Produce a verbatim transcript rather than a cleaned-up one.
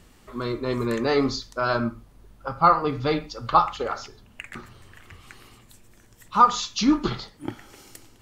naming any names, um, apparently vaped battery acid. How stupid!